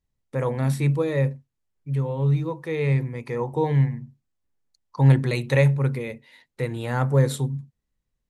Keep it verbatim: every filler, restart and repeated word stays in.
Pero aún así, pues yo digo que me quedo con, con el Play tres porque tenía pues su